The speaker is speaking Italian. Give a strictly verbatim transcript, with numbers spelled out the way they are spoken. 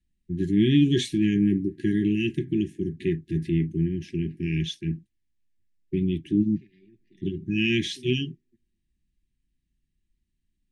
Di dovresti dare una bucherellata con la forchetta, tipo, no? Sulle paste. Quindi tu la pasta,